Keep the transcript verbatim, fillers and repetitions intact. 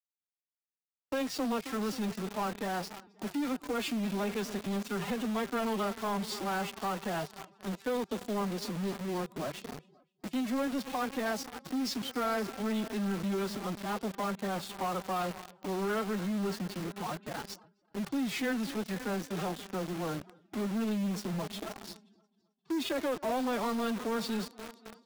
Thanks so much for listening to the podcast. If you have a question you'd like us to answer, head to mikereynolds.com slash podcast and fill out the form to submit your question. If you enjoyed this podcast, please subscribe, rate, and review us on Apple Podcasts, Spotify, or wherever you listen to your podcast. And please share this with your friends to help spread the word. It would really mean so much to us. Please check out all my online courses